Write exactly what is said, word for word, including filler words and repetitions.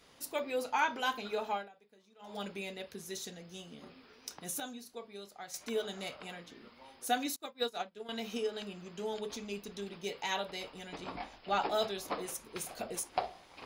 Scorpios are blocking your heart out because you don't want to be in that position again. And some of you Scorpios are still in that energy. Some of you Scorpios are doing the healing and you're doing what you need to do to get out of that energy, while others is, is, is